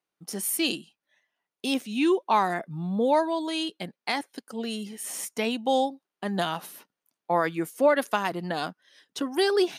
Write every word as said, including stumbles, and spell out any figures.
to see if you are morally and ethically stable enough, or you're fortified enough to really